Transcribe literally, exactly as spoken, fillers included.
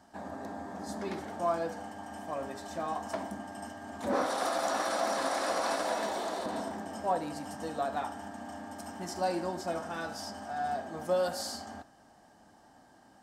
Speed required, follow this chart. Quite easy to do like that. This lathe also has uh, reverse